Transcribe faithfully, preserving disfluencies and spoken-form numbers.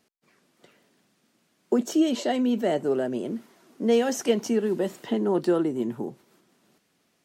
Wyt ti eisiau i mi feddwl am un, neu oes gen ti rywbeth penodol iddyn nhw?